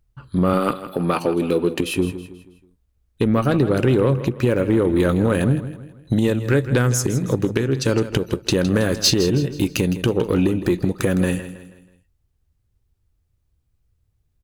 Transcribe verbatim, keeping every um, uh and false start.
ma omako wi lobo tucu i mwaka alip aryo ki pyeraryo wiye ang'wen myel break dancing obedo calo tuko tyen me acel i kin tuko Olympic mukene.